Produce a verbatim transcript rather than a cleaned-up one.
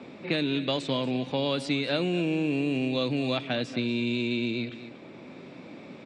البصر خاسئا وهو حسير